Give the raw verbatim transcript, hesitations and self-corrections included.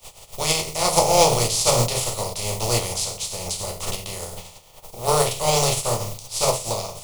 We have always some difficulty in believing such things, my pretty dear, were it only from self-love.